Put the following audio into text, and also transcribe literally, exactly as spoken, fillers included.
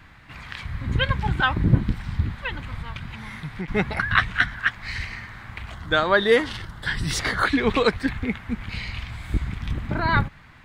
Тебе на парзалку. Тебе на парзалку. Да, Валерий? Здесь как клёво. Прав.